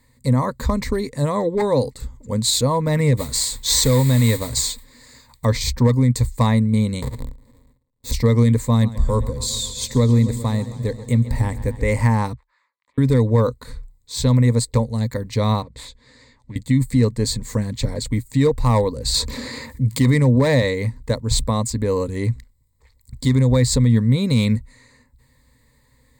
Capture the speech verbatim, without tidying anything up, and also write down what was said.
in our country and our world, when so many of us, so many of us are struggling to find meaning, struggling to find purpose, struggling to find their impact that they have through their work. So many of us don't like our jobs. We do feel disenfranchised. We feel powerless. Giving away that responsibility, giving away some of your meaning,